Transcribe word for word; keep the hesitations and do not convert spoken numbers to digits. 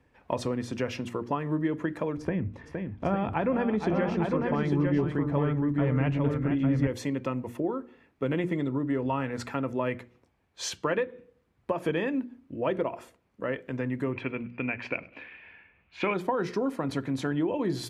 Also, any suggestions for applying Rubio pre-colored stain? Stain. Uh, I don't have any suggestions for applying Rubio pre-colored. I imagine it's pretty easy. I've seen it done before, but anything in the Rubio line is kind of like spread it, buff it in, wipe it off, right? And then you go to the, the next step. So as far as drawer fronts are concerned, you always